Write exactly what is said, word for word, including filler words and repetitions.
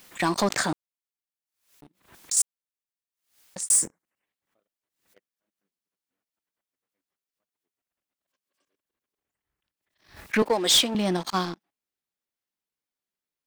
然后疼死。如果我们训练的话，